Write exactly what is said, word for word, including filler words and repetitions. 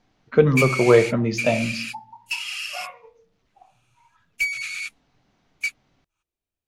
couldn't look away from these things.